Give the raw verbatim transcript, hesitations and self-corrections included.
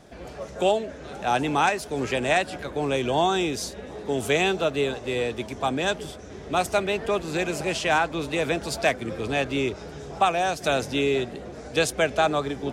Com animais, com genética, com leilões, com venda de, de, de equipamentos, mas também todos eles recheados de eventos técnicos, né? De palestras, de despertar no agricultor.